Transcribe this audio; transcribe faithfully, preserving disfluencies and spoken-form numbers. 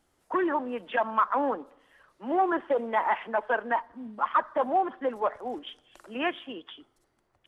كلهم يتجمعون، مو مثلنا احنا صرنا حتى مو مثل الوحوش. ليش هيك؟